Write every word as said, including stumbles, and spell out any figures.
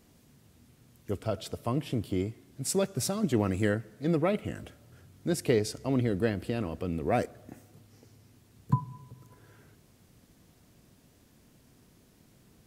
You'll touch the function key and select the sounds you want to hear in the right hand. In this case, I want to hear a grand piano up on the right.